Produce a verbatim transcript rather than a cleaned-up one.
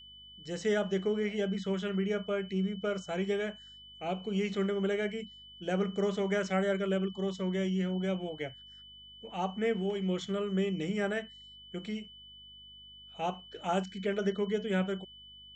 जैसे आप देखोगे कि अभी सोशल मीडिया पर, टीवी पर, सारी जगह आपको यही सुनने को मिलेगा कि लेवल क्रॉस हो गया, साढ़े चार का लेवल क्रॉस हो गया, ये हो गया, वो हो गया। तो आपने वो इमोशनल में नहीं आना है, क्योंकि आप आज की कैंडल देखोगे तो यहाँ पे